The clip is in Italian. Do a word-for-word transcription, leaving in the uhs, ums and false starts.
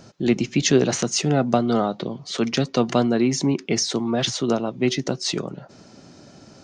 L'edificio della stazione è abbandonato, soggetto a vandalismi e sommerso dalla vegetazione.